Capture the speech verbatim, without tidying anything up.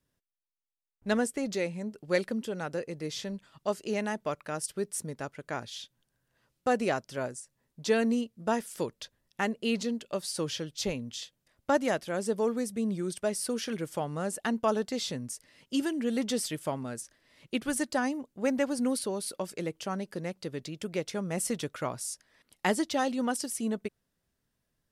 Namaste, Jai Hind. Welcome to another edition of A N I Podcast with Smita Prakash. Padyatras, Journey by Foot, an agent of social change. Padyatras have always been used by social reformers and politicians, even religious reformers. It was a time when there was no source of electronic connectivity to get your message across. As a child, you must have seen a picture